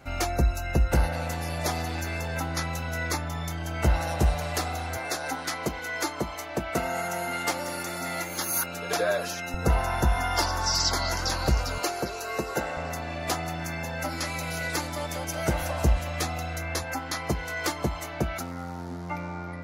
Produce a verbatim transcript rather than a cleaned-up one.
Dash.